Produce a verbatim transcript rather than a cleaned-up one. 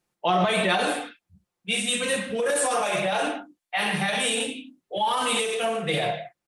orbital. This represents porous orbital and having one electron there.